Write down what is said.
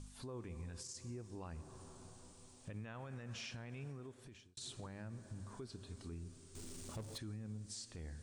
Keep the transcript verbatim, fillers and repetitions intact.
floating in a sea of light, and now and then shining little fishes swam inquisitively up to him and stared.